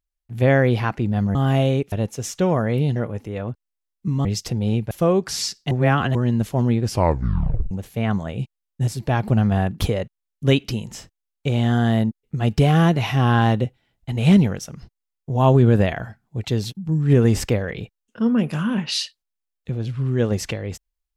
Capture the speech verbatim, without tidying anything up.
Very happy memory. My, that it's a story, and share it with you. Memories to me, but folks, and we out and we're in the former Yugoslavia with family. This is back when I'm a kid, late teens. And my dad had an aneurysm while we were there, which is really scary. Oh my gosh. It was really scary.